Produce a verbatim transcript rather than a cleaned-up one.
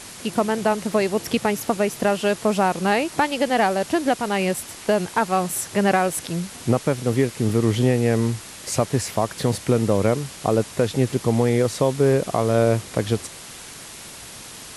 i komendant wojewódzki Państwowej Straży Pożarnej. Panie generale, czym dla Pana jest ten awans generalski? Na pewno wielkim wyróżnieniem, satysfakcją, splendorem, ale też nie tylko mojej osoby, ale także